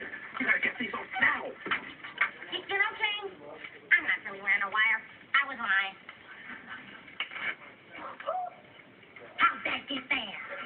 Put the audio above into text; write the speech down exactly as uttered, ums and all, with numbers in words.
You gotta get these off now. You, you know, King, I'm not really wearing a wire. I was lying. How'd that get there?